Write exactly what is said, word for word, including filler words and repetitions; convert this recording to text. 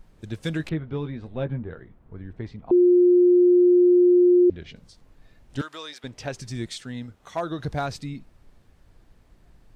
The Defender capability is legendary, whether you're facing conditions. Durability has been tested to the extreme. Cargo capacity